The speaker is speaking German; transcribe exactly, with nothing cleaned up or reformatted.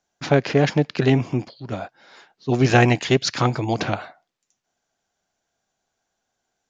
querschnittgelähmten Bruder sowie seine krebskranke Mutter.